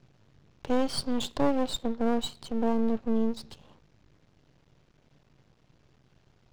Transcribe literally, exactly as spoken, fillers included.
Песня «Что, если бросить тебя» Нурминский.